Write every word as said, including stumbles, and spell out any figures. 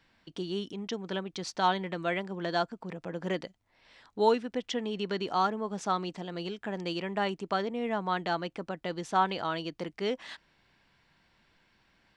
அறிக்கையை இன்று முதலமைச்சர் ஸ்டாலினிடம் வழங்க உள்ளதாக கூறப்படுகிறது. ஓய்வு பெற்ற நீதிபதி ஆறுமுகசாமி தலைமையில் கடந்த இரண்டாயிரத்தி பதினேழாம் ஆண்டு அமைக்கப்பட்ட விசாரணை ஆணையத்திற்கு